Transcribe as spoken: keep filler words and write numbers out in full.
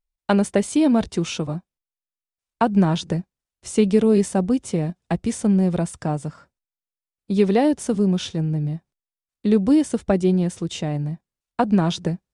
Анастасия Мартюшева. Однажды все герои и события, описанные в рассказах, являются вымышленными. Любые совпадения случайны. Однажды